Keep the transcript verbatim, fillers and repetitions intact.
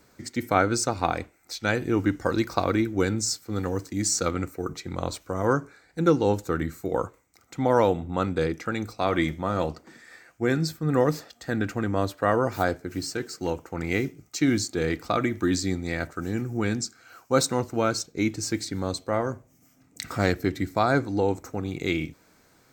sixty-five is the high. Tonight it will be partly cloudy, winds from the northeast seven to fourteen miles per hour, and a low of thirty-four. Tomorrow, Monday, turning cloudy, mild. Winds from the north ten to twenty miles per hour, high of fifty-six, low of twenty-eight. Tuesday, cloudy, breezy in the afternoon, winds west-northwest eight to sixty miles per hour, high of fifty-five, low of twenty-eight.